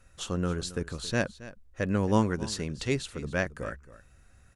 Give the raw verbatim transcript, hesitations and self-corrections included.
Also noticed that Cosette had no longer the same taste for the back guard.